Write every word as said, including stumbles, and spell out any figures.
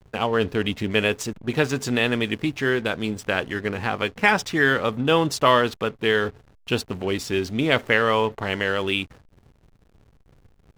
an hour and thirty-two minutes. Because it's an animated feature, that means that you're going to have a cast here of known stars, but they're just the voices. Mia Farrow, primarily.